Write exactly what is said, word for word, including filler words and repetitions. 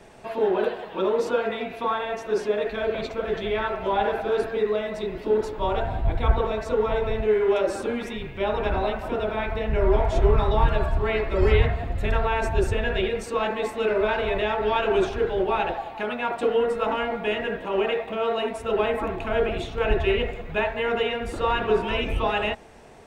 Forward, we'll also need Finance the centre. Kobe strategy out wider. First bid lands in full spotter. A couple of lengths away then to uh, Susie Bell, about a length further back then to Rockshore, and a line of three at the rear. Ten Alas the centre, the inside Miss Literati, and out wider was Triple One. Coming up towards the home bend, and Poetic Pearl leads the way from Kobe strategy. Back near the inside was Need Finance.